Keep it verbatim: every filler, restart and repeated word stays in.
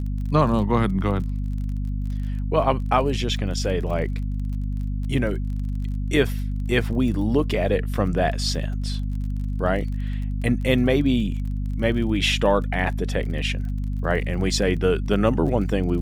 No, no, go ahead and go ahead. Well, I, I was just going to say, like, you know, if if we look at it from that sense, right, and and maybe maybe we start at the technician, right, and we say the the number one thing we